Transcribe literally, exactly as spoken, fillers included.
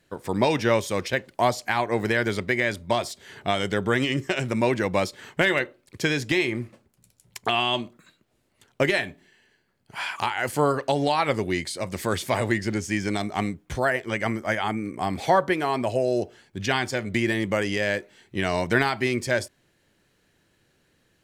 for, for Mojo. So check us out over there. There's a big ass bus uh, that they're bringing, the Mojo bus. But anyway, to this game. Um, again, I, for a lot of the weeks of the first five weeks of the season, I'm I'm praying like I'm I, I'm I'm harping on the whole. The Giants haven't beat anybody yet. You know, they're not being tested.